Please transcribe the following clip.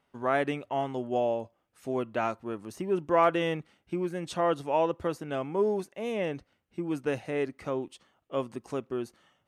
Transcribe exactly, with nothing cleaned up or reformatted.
writing on the wall for Doc Rivers. He was brought in, he was in charge of all the personnel moves, and he was the head coach of the Clippers.